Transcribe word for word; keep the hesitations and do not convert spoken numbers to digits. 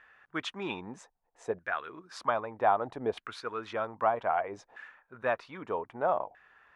Which means, said Baloo, smiling down into Miss Priscilla's young bright eyes, that you don't know.